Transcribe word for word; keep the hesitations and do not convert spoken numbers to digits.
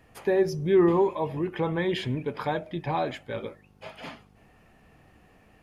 States Bureau of Reclamation betreibt die Talsperre.